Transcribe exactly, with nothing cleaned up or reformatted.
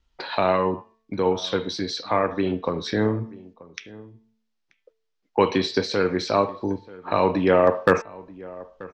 how those services are being consumed, what is the service output, how they are performed,